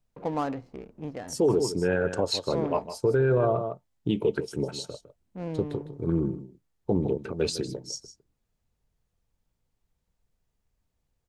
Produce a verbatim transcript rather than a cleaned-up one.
ここもあるし、いいじゃないですか。そうですね。確かに。あ、うん。それはいいこと聞きました。うちょっと、ん。うん。今度試してみます。